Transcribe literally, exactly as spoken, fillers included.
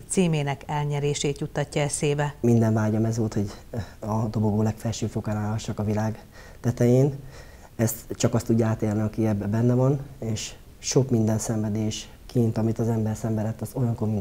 címének elnyerését juttatja eszébe. Minden vágyam ez volt, hogy a dobogó legfelső fokán állhassak a világ tetején. Ezt csak azt tudja átélni, aki ebben benne van, és sok minden szenvedés kint, amit az ember szenvedett, az olyankor